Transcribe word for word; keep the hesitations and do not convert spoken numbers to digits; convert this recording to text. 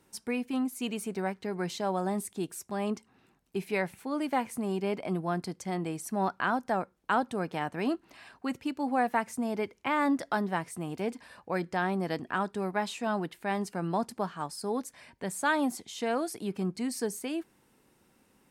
briefing, C D C Director Rochelle Walensky explained, if you're fully vaccinated and want to attend a small outdoor outdoor gathering with people who are vaccinated and unvaccinated, or dine at an outdoor restaurant with friends from multiple households, the science shows you can do so safely